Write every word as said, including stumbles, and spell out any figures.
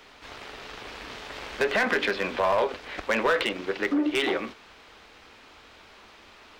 The temperatures involved when working with liquid helium